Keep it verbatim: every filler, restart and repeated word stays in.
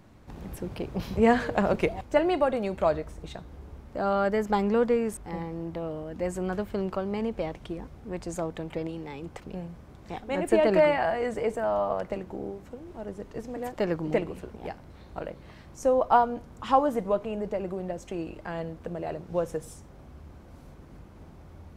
It's okay. Yeah, okay. Tell me about your new projects, Isha. Uh, there's Bangalore Days and uh, there's another film called Maine Pyar Kiya, which is out on twenty-ninth May. Mm. Yeah, Maine Pyar Kiya is, is a Telugu film or is it is Malayalam? Telugu movie. Telugu film, yeah. yeah. All right. So, um, how is it working in the Telugu industry and the Malayalam versus?